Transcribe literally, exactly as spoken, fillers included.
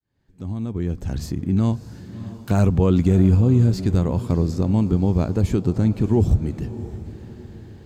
ها نباید ترسید. اینا غربالگری هایی هست که در آخر الزمان به ما وعده شد دادن که رخ میده.